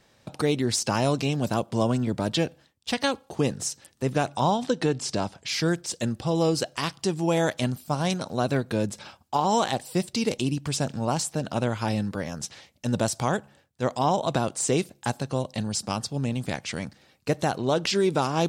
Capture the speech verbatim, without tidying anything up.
Upgrade your style game without blowing your budget? Check out Quince. They've got all the good stuff, shirts and polos, activewear, and fine leather goods, all at fifty to eighty percent less than other high-end brands. And the best part? They're all about safe, ethical, and responsible manufacturing. Get that luxury vibe